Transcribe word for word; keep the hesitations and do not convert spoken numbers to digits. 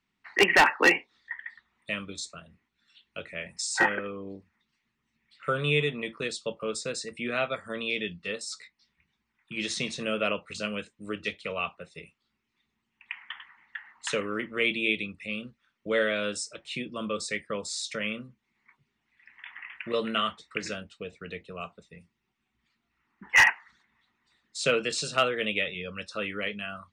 Exactly. Bamboo spine. Okay, so herniated nucleus pulposus, if you have a herniated disc, you just need to know that'll present with radiculopathy. So radiating pain, whereas acute lumbosacral strain will not present with radiculopathy. So this is how they're going to get you. I'm going to tell you right now.